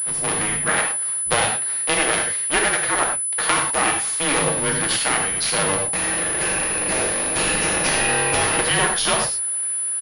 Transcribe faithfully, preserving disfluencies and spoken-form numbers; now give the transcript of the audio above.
We'll be right back. Anyway, you're gonna kind of cop that feel with your strumming, so if you're just